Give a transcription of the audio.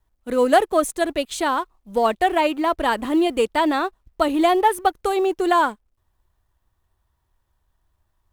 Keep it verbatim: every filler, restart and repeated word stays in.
रोलरकोस्टरपेक्षा water राईडला प्राधान्य देताना पहिल्यांदाच बघतोय मी तुला!